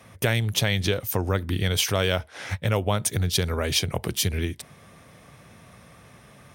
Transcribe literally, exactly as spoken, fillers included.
game changer for rugby in Australia and a once-in-a-generation opportunity.